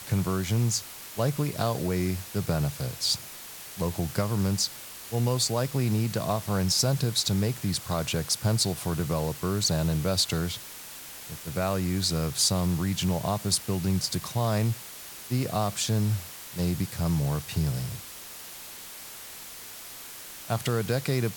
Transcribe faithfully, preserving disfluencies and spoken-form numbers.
conversions likely outweigh the benefits. Local governments will most likely need to offer incentives to make these projects pencil for developers and investors. If the values of some regional office buildings decline, the option may become more appealing. After a decade of